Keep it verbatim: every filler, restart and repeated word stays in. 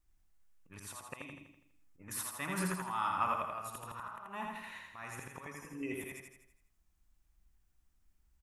Ele só tem, ele só tem as do Rapa, né? Mas depois ele fez